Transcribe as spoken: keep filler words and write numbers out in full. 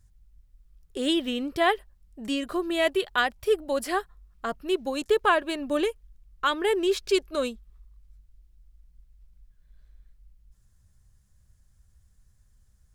এই ঋণটার দীর্ঘমেয়াদী আর্থিক বোঝা আপনি বইতে পারবেন বলে আমরা নিশ্চিত নই।